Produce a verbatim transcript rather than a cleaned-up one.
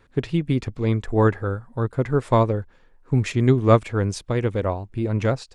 Could he be to blame toward her, or could her father, whom she knew loved her in spite of it all, be unjust?